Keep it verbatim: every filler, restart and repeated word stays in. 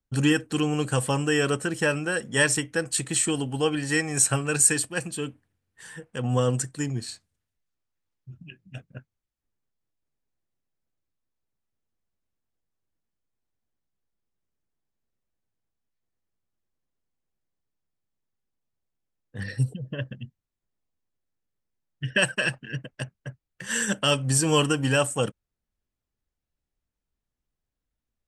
mağduriyet durumunu kafanda yaratırken de gerçekten çıkış yolu bulabileceğin insanları seçmen çok e, mantıklıymış. Abi bizim orada bir laf var.